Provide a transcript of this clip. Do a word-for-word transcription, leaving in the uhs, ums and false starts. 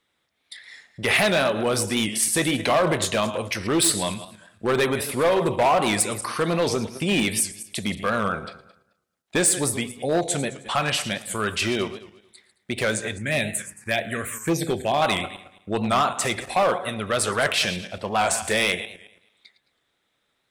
Gehenna was the city garbage dump of Jerusalem, where they would throw the bodies of criminals and thieves to be burned. This was the ultimate punishment for a Jew, because it meant that your physical body will not take part in the resurrection at the last day.